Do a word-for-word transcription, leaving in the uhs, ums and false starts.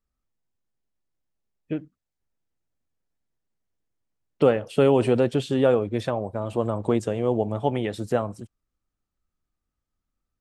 就对，所以我觉得就是要有一个像我刚刚说那种规则，因为我们后面也是这样子。